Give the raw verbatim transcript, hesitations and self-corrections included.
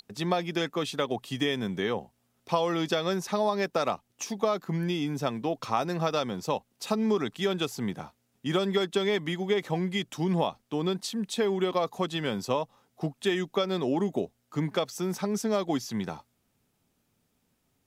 마지막이 될 것이라고 기대했는데요. 파월 의장은 상황에 따라 추가 금리 인상도 가능하다면서 찬물을 끼얹었습니다. 이런 결정에 미국의 경기 둔화 또는 침체 우려가 커지면서 국제 유가는 오르고 금값은 상승하고 있습니다.